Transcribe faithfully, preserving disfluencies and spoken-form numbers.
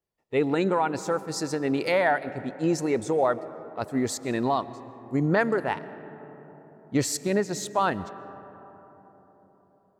They linger on the surfaces and in the air and can be easily absorbed uh, through your skin and lungs. Remember that. Your skin is a sponge.